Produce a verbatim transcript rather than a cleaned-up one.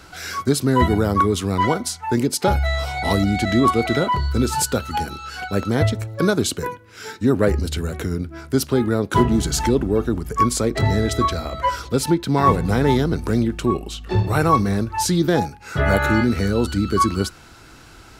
This merry-go-round goes around once, then gets stuck. All you need to do is lift it up, then it's stuck again. Like magic, another spin. You're right, Mister Raccoon. This playground could use a skilled worker with the insight to manage the job. Let's meet tomorrow at nine A M and bring your tools. Right on, man. See you then. Raccoon inhales deep as he lifts